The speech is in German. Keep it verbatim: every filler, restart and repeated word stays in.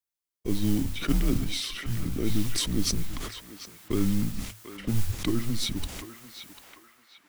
Also ich könnte halt nicht so viel alleine zu essen, weil ich finde, Deutschland ist ja auch